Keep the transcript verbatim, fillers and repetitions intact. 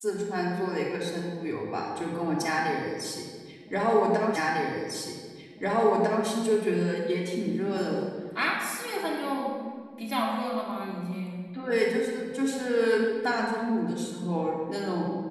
四川做了一个深度游吧，就跟我家里人一起。然后我当家里人一起，然后我当时就觉得也挺热的。啊，四月份就比较热了吗？已经？对，就是就是大中午的时候那种